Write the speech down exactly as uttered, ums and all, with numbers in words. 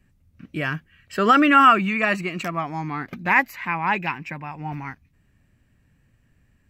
Yeah. So let me know how you guys get in trouble at Walmart. That's how I got in trouble at Walmart.